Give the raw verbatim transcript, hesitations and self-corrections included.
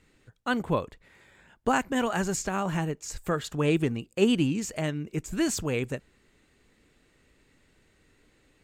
unquote. Black metal as a style had its first wave in the eighties, and it's this wave that